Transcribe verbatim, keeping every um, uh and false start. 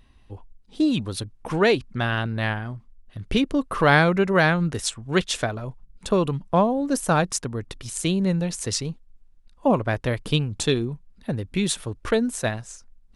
He was a great man now, and people crowded around this rich fellow, told him all the sights that were to be seen in their city, all about their king too, and the beautiful princess.